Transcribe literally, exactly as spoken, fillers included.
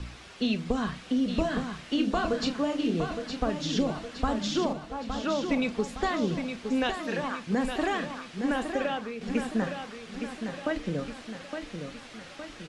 Иба, иба, и бабочек ловили, поджог, поджог, желтыми кустами, насра, насра, нас радует весна, весна, фольклор, фольклор.